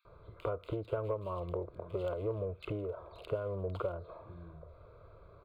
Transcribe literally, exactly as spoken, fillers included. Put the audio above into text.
papi cyangwa mambo yo mu mupira cyangwa mu bwana